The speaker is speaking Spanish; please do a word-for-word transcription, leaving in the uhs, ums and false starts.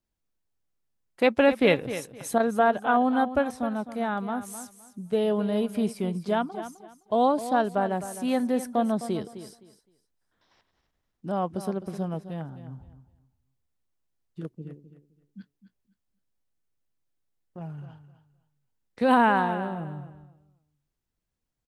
¿Qué prefieres? ¿Salvar a una persona que amas de un edificio en llamas o salvar a cien desconocidos? No, pues a la persona que amo. Yo creo. Ah, claro.